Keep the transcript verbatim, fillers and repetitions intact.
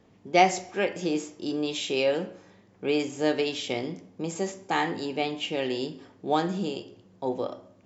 Despite his initial reservation, Missus Tan eventually won he over